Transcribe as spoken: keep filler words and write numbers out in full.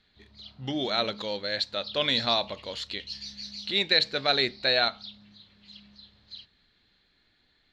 Buu L K V:stä Toni Haapakoski, kiinteistövälittäjä.